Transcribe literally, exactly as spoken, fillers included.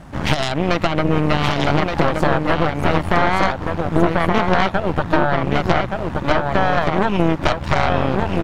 แผนในการดำเนินงานนะครับตรวจสอบระบบไฟฟ้าดูความเรียบร้อยของอุปกรณ์นะครับแล้วก็ร่วมมือกับทาง